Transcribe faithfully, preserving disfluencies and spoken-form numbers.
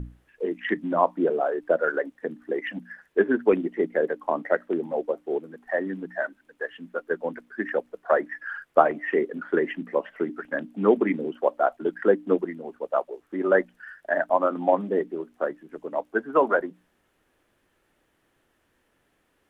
It should not be allowed that are linked to inflation. This is when you take out a contract for your mobile phone and they tell you in the terms and conditions that they're going to push up the price by, say, inflation plus three percent. Nobody knows what that looks like. Nobody knows what that will feel like. Uh, on a Monday, those prices are going up. This is already